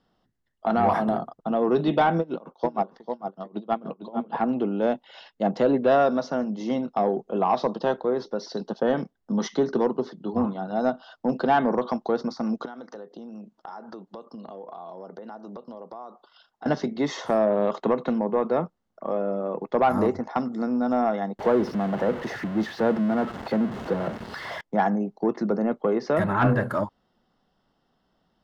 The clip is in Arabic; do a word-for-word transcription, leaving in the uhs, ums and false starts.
انا لوحده. انا انا اوريدي بعمل ارقام على فكره، انا اوريدي بعمل ارقام الحمد لله. يعني بتهيألي ده مثلا جين او العصب بتاعي كويس، بس انت فاهم مشكلتي برضو في الدهون. اه. يعني انا ممكن اعمل رقم كويس، مثلا ممكن اعمل ثلاثين عدة بطن او او اربعين عدة بطن ورا بعض. انا في الجيش آه، اختبرت الموضوع ده. آه، وطبعا لقيت اه. الحمد لله ان انا يعني كويس، ما ما تعبتش في الجيش بسبب ان انا كانت آه، يعني قوتي البدنيه كويسه. كان عندك اه